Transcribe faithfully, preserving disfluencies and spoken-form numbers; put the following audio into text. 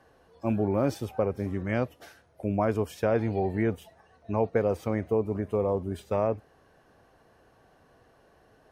ambulâncias para atendimento, com mais oficiais envolvidos na operação em todo o litoral do estado.